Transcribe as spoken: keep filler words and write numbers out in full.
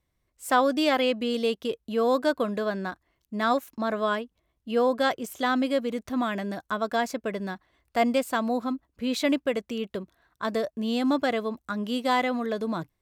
Saudi അറേബ്യയിലേക്ക് yoga കൊണ്ടുവന്ന നൗഫ് Marwaai, yoga ഇസ്ലാമിക വിരുദ്ധമാണെന്ന് അവകാശപ്പെടുന്ന തന്റെ സമൂഹം ഭീഷണിപ്പെടുത്തിയിട്ടും അത് നിയമപരവും അംഗീകാരമുള്ളതുമാക്കി.